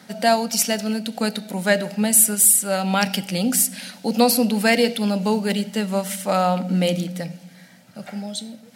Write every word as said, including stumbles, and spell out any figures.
Детайл от изследването, което проведохме с MarketLinks относно доверието на българите в медиите. Ако може...